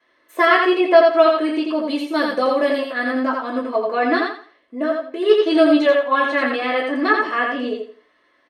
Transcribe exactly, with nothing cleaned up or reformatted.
साथीले त प्रकृतिको बिचमा दौडने आनन्द अनुभव गर्न नब्बे किलोमिटर अल्ट्रा म्याराथनमा भाग लिए।